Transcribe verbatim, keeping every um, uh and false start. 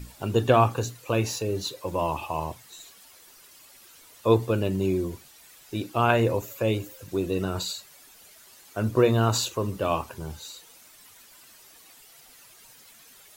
and the darkest places of our hearts. Open anew the eye of faith within us, and bring us from darkness.